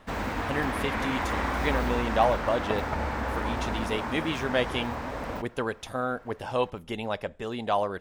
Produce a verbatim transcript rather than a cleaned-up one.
one hundred fifty to three hundred million dollars budget for each of these eight movies you're making, with the return, with the hope of getting like a billion dollar